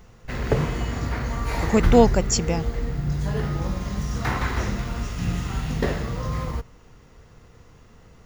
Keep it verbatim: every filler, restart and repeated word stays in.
Какой толк от тебя?